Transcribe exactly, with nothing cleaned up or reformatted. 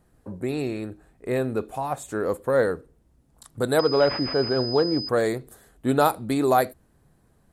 being in the posture of prayer. But nevertheless, he says, and when you pray, do not be like